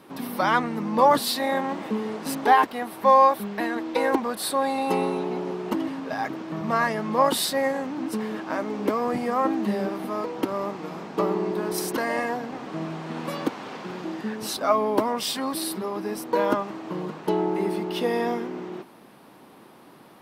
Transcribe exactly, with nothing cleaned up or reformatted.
To find the motion is back and forth and in between. Like my emotions, I know you're never gonna understand. So won't you slow this down if you can?